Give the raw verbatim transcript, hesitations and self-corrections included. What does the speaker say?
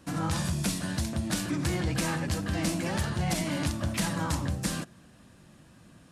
You really gotta go think of it. Come on.